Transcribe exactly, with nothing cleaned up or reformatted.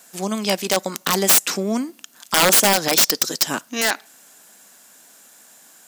Wohnungen ja wiederum alles tun, außer Rechte Dritter. Ja.